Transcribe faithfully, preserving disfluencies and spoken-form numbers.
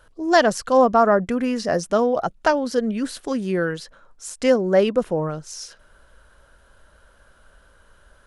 let us go about our duties as though a thousand useful years still lay before us.